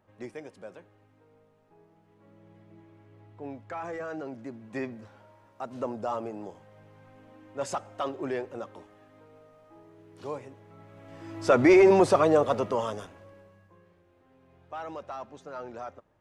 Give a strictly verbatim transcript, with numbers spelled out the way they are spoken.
Do you think it's better? Kung kaya ng dibdib at damdamin mo, nasaktan uli ang anak ko. Go ahead. Sabihin mo sa kanyang katotohanan para matapos na ang lahat ng